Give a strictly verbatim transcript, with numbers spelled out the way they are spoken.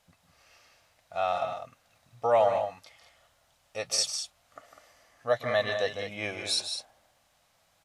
uh, brome, it's recommended that you use